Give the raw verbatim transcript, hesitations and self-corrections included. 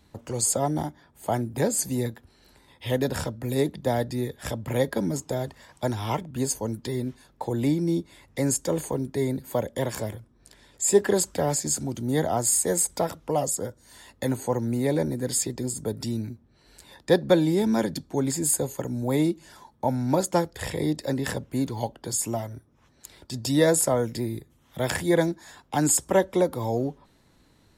Klosana van Desweg het het gebleken dat de gebrekkenmisdaad in Hartbeesfontein, Colini en Stilfontein vererger. Sekere stasies moet meer as zestig plaatsen en formele nederzettings bedien. Dit belemmer die polisie se vermoei om misdadigheid in die gebied hok te slaan. Die D A sal die regering aanspreeklik hou